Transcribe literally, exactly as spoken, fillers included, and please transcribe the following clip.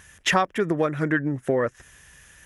Chapter the one hundred fourth.